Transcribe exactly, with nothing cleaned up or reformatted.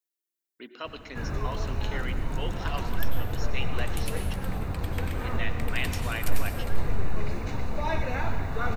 Republicans also carried both houses of the state legislature in that landslide election.